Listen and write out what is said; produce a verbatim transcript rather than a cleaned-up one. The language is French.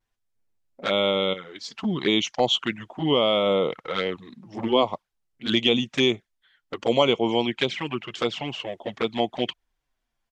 Euh, c'est tout. Et je pense que du coup, euh, euh, vouloir l'égalité, pour moi, les revendications de toute façon sont complètement contre